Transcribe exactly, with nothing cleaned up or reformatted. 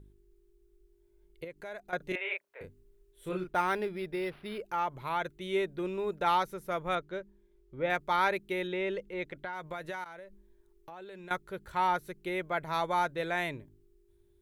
एकर अतिरिक्त, सुल्तान विदेशी आ भारतीय दुनू दाससभक व्यापार के लेल एकटा बजार, अल नख्खास के बढ़ावा देलनि।